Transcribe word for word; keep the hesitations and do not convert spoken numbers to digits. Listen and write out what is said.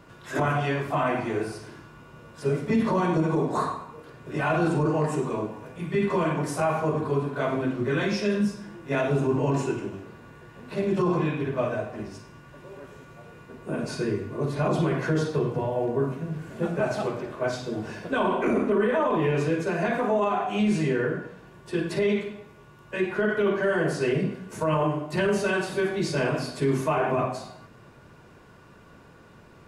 One year, five years. So if Bitcoin would go, the others would also go. If Bitcoin would suffer because of government regulations, the others would also do it. Can you talk a little bit about that, please? Let's see, how's my crystal ball working? I think that's what the question is. No, the reality is it's a heck of a lot easier to take a cryptocurrency from ten cents, fifty cents to five bucks.